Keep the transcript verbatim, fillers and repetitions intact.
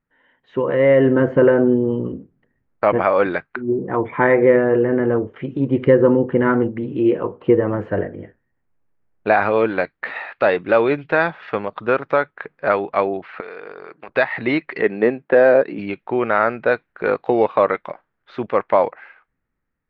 سؤال مثلا طب هقول لك. فلسفي او حاجة اللي انا لو في ايدي كذا ممكن اعمل بيه ايه او كده مثلا يعني. لا هقول لك. طيب لو انت في مقدرتك او او في متاح ليك ان انت يكون عندك قوة خارقة، سوبر باور،